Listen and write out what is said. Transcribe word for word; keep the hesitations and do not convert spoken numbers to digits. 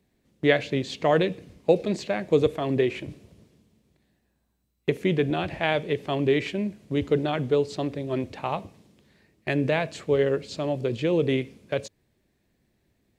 We actually started, OpenStack was a foundation. If we did not have a foundation, we could not build something on top. And that's where some of the agility, that's